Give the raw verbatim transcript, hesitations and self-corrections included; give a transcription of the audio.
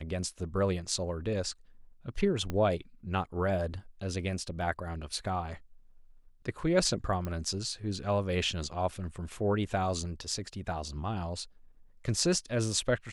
against the brilliant solar disk appears white, not red, as against a background of sky. The quiescent prominences, whose elevation is often from forty thousand to sixty thousand miles, consist, as the spectro